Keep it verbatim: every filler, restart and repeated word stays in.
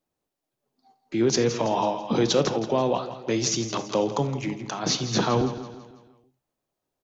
表姐放學去咗土瓜灣美善同道公園打韆鞦